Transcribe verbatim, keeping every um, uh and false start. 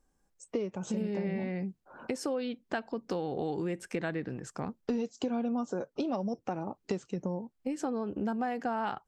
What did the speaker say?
ステータスみたいな。ええ、そういったことを植え付けられるんですか？植え付けられます。今思ったらですけど。え、その名前が